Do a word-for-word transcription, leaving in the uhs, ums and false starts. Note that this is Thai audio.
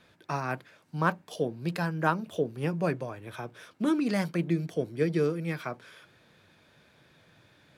อ่ามัดผมมีการรั้งผมเนี้ยบ่อยๆนะครับเมื่อมีแรงไปดึงผมเยอะๆเนี่ยครับ